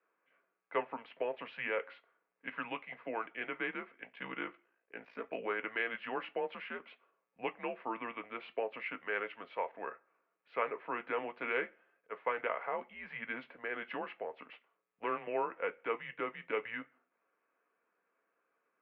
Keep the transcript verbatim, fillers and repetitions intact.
come from Sponsor C X. If you're looking for an innovative, intuitive, and simple way to manage your sponsorships, look no further than this sponsorship management software. Sign up for a demo today and find out how easy it is to manage your sponsors. Learn more at w w w